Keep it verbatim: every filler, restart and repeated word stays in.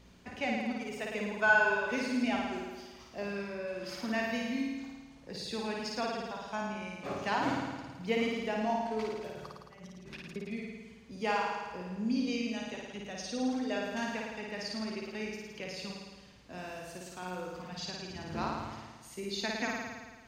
Sakem, on va résumer un peu euh, ce qu'on avait lu sur l'histoire du Chacham et du Tam. Bien évidemment que, euh, au début, il y a euh, mille et une interprétations. La vraie interprétation et les vraies explications, euh, ce sera euh, quand Machar viendra. C'est chacun